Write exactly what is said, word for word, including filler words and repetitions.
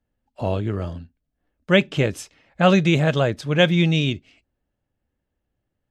all your own. Brake kits, L E D headlights, whatever you need.